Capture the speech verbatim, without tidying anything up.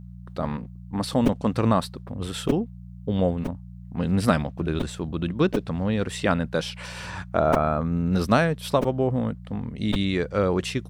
там масового контрнаступу ЗСУ, умовно. Ми не знаємо, куди ЗСУ будуть бити, тому і росіяни теж е, не знають, слава Богу, тому, і е, очікують